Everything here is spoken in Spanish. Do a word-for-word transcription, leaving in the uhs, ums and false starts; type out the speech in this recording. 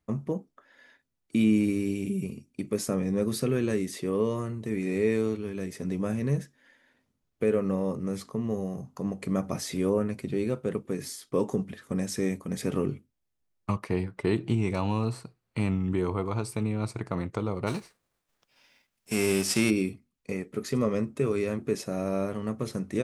campo. Y, y pues también me gusta lo de la edición de videos, lo de la edición de imágenes, pero no, no es como, como que me apasione, que yo diga, pero pues puedo cumplir con ese, con ese rol. Ok, ok. Y digamos, ¿en videojuegos has tenido acercamientos laborales? Eh, sí, eh, próximamente voy a empezar una pasantía